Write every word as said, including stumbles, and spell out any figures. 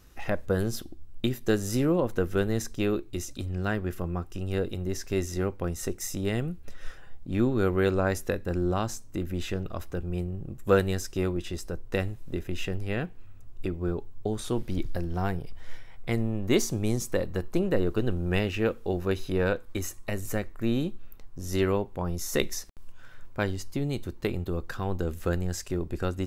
happens if the zero of the vernier scale is in line with a marking here, in this case zero point six centimeters, you will realize that the last division of the main vernier scale, which is the tenth division here, it will also be aligned. And this means that the thing that you're going to measure over here is exactly zero point six. But you still need to take into account the vernier scale, because this